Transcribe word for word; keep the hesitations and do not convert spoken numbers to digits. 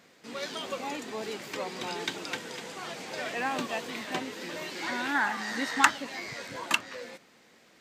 I bought it from uh, around thirteen countries. Ah, this market.